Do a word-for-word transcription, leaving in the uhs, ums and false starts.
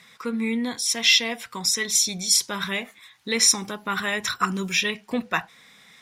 Commune s'achève quand celle-ci disparaît, laissant apparaître un objet compact.